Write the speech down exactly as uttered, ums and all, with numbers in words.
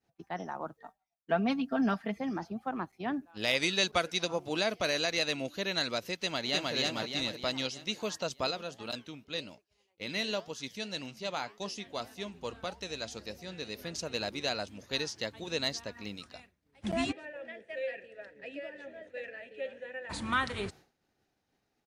practicar el aborto. Los médicos no ofrecen más información. La edil del Partido Popular para el área de mujer en Albacete, María María Martínez Paños, dijo estas palabras durante un pleno. En él, la oposición denunciaba acoso y coacción por parte de la Asociación de Defensa de la Vida a las mujeres que acuden a esta clínica. ¡Viva la mujer! ¡Viva la mujer! Hay que ayudar a las madres.